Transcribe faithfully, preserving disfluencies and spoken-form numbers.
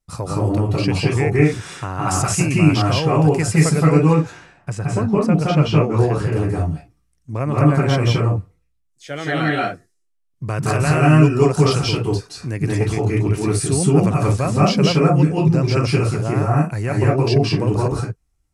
חרומות על משה חוגג, העסקים, ההשקעות, הכסף הגדול, אז הכל מוצג עכשיו באור אחר לגמרי. ברן נותן שלום. שלום אלעד. בהתחלה לא כל החשדות נגד חוגג ולפרסום, אבל כבר בשלב מאוד מוקדם של החקירה היה ברור שמדובר בחקירה.